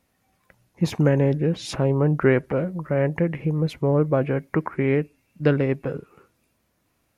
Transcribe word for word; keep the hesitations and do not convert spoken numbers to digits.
His manager, Simon Draper, granted him a small budget to create the label.